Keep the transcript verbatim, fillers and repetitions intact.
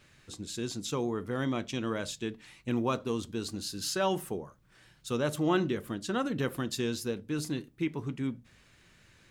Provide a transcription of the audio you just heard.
businesses, and so we're very much interested in what those businesses sell for. So that's one difference. Another difference is that business people who do